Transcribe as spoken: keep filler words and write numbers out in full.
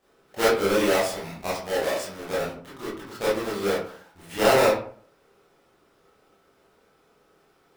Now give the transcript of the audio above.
което е, аз съм, аз мога, аз съм уверен. Тук, тук става дума за вяра